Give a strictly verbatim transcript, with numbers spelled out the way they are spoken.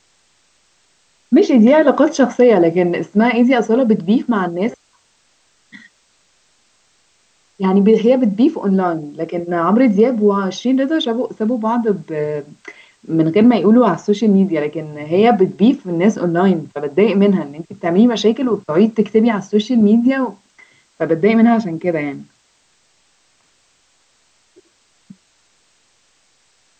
ماشي، دي علاقات شخصية، لكن اسمها ايه دي أصالة بتبيف مع الناس. يعني ب- هي بتبيف اونلاين، لكن عمرو دياب وشيرين رضا سابوا سابوا بعض ب... من غير ما يقولوا على السوشيال ميديا، لكن هي بتبيف الناس اونلاين، فبتضايق منها ان انت بتعملي مشاكل وبتقعدي تكتبي على السوشيال ميديا و... فبتضايق منها عشان كده يعني.